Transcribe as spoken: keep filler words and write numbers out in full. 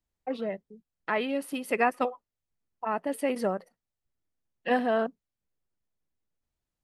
Trajeto. Aí, assim, você gasta um, quatro a seis horas. Aham.